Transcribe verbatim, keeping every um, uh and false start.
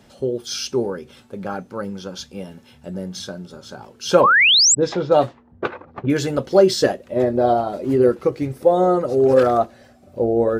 whole story that God brings us in and then sends us out. So this is uh, using the play set and uh, either Cooking Fun or uh, or